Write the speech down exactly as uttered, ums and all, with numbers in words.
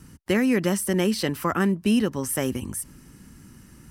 They're your destination for unbeatable savings.